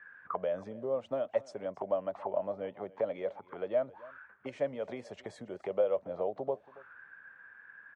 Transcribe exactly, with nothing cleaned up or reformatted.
a benzinből. Most nagyon egyszerűen próbálom megfogalmazni, hogy, hogy tényleg érthető legyen, és emiatt részecske szűrőt kell belerakni az autóba.